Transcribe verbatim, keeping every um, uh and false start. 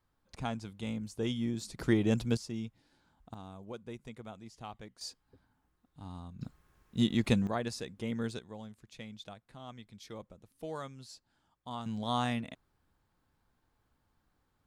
kinds of games they use to create intimacy, uh, what they think about these topics. Um, you, you can write us at gamers at rolling for change dot com. You can show up at the forums online.